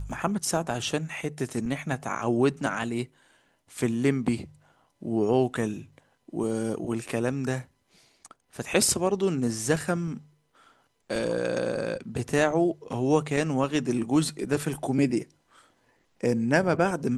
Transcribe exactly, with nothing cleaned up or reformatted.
محمد سعد عشان حتة ان احنا تعودنا عليه في الليمبي وعوكل و... والكلام ده. فتحس برضو ان الزخم آه، بتاعه هو كان واخد الجزء ده في الكوميديا. انما بعد